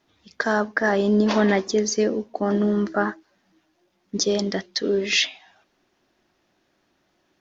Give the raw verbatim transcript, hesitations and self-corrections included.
i kabgayi niho nageze ubwo numva njye ndatuje